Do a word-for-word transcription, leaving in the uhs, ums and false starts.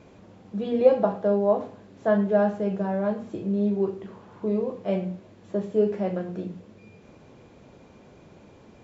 William Butterworth Sandrasegaran Sidney Woodhull and Cecil Clementi